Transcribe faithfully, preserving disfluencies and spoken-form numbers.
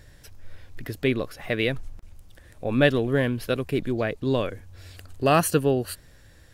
because beadlocks are heavier, or metal rims that'll keep your weight low. Last of all,